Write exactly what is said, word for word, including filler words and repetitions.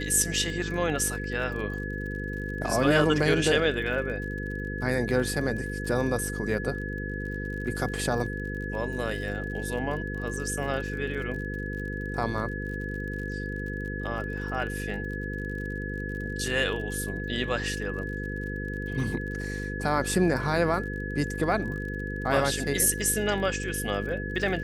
İsim şehir mi oynasak yahu? Biz ya bayağıdır görüşemedik de... abi. Aynen görüşemedik. Canım da sıkılıyordu. Bir kapışalım. Vallahi ya. O zaman hazırsan harfi veriyorum. Tamam. Abi harfin C olsun. İyi başlayalım. Tamam, şimdi hayvan, bitki var mı? Hayvan Bak, şimdi şeyi... is- isimden başlıyorsun abi. Bilemedin